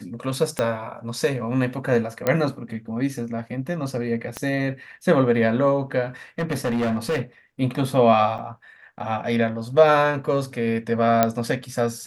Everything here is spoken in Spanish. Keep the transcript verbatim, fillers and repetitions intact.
incluso hasta, no sé, una época de las cavernas, porque como dices, la gente no sabría qué hacer, se volvería loca, empezaría, no sé, incluso a, a, a ir a los bancos, que te vas, no sé, quizás